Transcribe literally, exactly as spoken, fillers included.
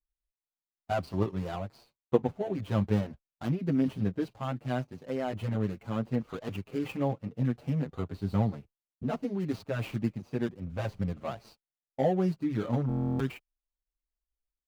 Absolutely, Alex. But before we jump in, I need to mention that this podcast is A I-generated content for educational and entertainment purposes only. Nothing we discuss should be considered investment advice. Always do your own research.